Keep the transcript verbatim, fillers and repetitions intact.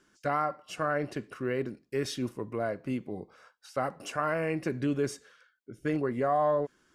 Stop trying to create an issue for Black people. Stop trying to do this thing where y'all